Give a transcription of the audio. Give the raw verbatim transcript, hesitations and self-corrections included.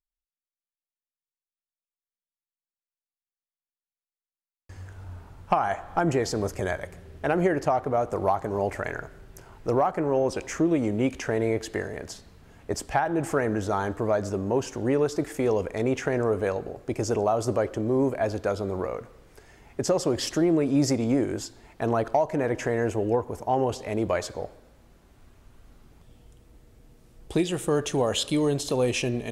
Hi, I'm Jason with Kinetic, and I'm here to talk about the Rock and Roll Trainer. The Rock and Roll is a truly unique training experience. Its patented frame design provides the most realistic feel of any trainer available because it allows the bike to move as it does on the road. It's also extremely easy to use, and like all Kinetic trainers, will work with almost any bicycle. Please refer to our skewer installation